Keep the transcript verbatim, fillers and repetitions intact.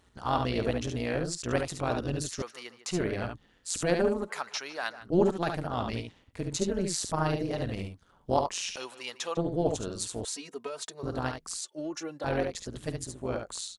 An army of engineers, directed by the Minister of the Interior, spread over the country and, ordered like an army, continually spy the enemy, watch over the internal waters, foresee the bursting of the dikes, order and direct the defensive works,